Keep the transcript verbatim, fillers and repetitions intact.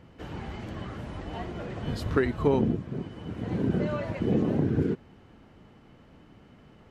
It's pretty cool.